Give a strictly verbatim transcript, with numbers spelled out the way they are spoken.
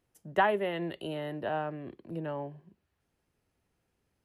dive in and, um, you know,